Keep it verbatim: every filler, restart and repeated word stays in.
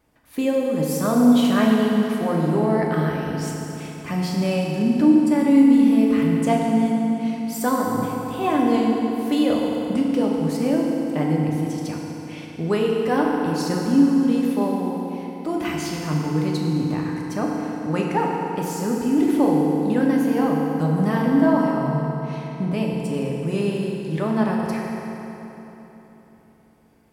Feel the sun shining for your eyes. 당신의 눈동자를 위해 반짝이는 sun, 태양을 feel, 느껴보세요 라는 메시지죠. Wake up is so beautiful. 또 다시 반복을 해줍니다. 그쵸? Wake up is so beautiful. 일어나세요. 너무나 아름다워요. 근데 이제 왜 일어나라고 자꾸